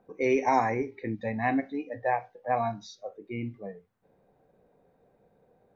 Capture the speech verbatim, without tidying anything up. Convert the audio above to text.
A I can dynamically adapt the balance of the gameplay.